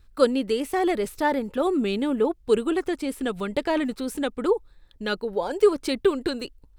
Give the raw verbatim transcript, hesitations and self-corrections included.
కొన్ని దేశాల రెస్టారెంట్లలో మెనూలో పురుగులతో చేసిన వంటకాలను చూసినప్పుడు నాకు వాంతి వచ్చేట్టు ఉంటుంది.